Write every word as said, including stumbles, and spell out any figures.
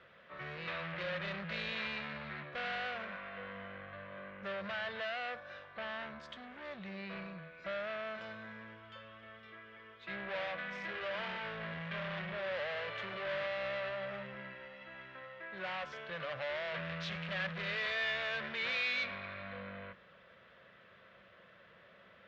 Getting deeper, though my love wants to relieve her. She walks alone from wall to wall, lost in a hall. She can't hear me.